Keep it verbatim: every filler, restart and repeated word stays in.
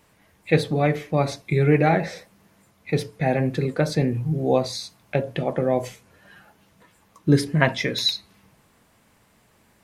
His wife was Eurydice, his paternal cousin, who was a daughter of Lysimachus.